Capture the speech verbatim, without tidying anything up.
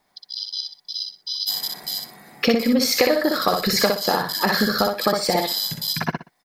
Ceir cymysgedd o gychod pysgota a chychod pleser.